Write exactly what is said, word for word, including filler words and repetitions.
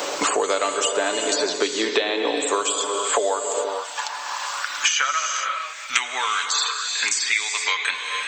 Before that understanding, he says, but you, Daniel, verse four, shut up the words and seal the book.